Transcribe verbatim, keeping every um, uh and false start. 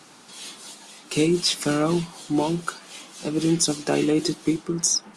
Cage, Pharaoh, Monk: Evidence of dilated pupils.